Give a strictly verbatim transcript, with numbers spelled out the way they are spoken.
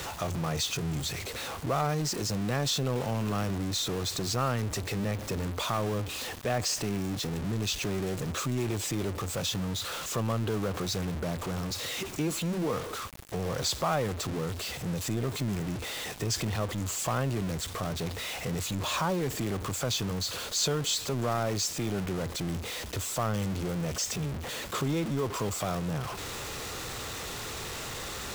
of Maestro Music. Rise is a national online resource designed to connect and empower backstage and administrative and creative theater professionals from underrepresented backgrounds. If you work or aspire to work in the theater community, this can help you find your next project. And if you hire theater professionals, search the Rise Theater Directory to find your next team. Create your profile now.